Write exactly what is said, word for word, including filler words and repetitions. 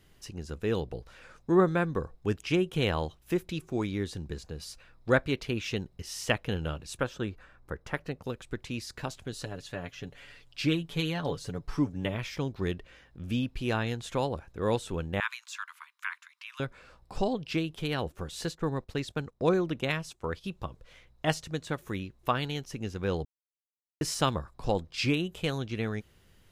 is available. Remember, with J K L, fifty-four years in business, reputation is second to none, especially for technical expertise, customer satisfaction. J K L is an approved National Grid V P I installer. They're also a Navien certified factory dealer. Call J K L for a system replacement, oil to gas for a heat pump. Estimates are free. Financing is available. This summer, call J K L Engineering.